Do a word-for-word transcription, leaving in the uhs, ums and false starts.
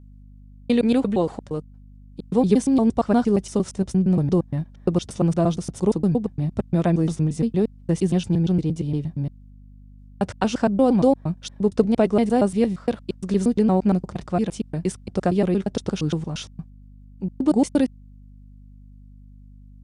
Или был хлопок. Его если он похвалилась в собственном доме, потому что слона заждался с грубыми губами, промерами из землей, да с изнежными деревьями. От ожиха дома, чтобы не погладить разве вверх и взглянули на окна на квартиры, из которой я рылька только жила. Губы густо